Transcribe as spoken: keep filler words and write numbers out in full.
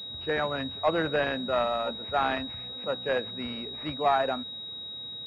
challenge other than the designs such as the Z-Glide. I'm